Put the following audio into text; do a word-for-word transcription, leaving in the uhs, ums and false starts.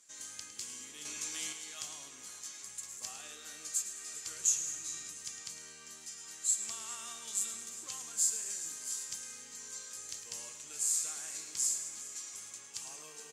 leading me on to violent aggression. Smiles and promises, thoughtless signs, hollow